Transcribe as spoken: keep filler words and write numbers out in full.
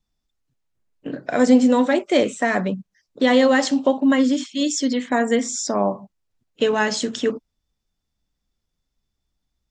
A gente não vai ter, sabe? E aí eu acho um pouco mais difícil de fazer só. Eu acho que o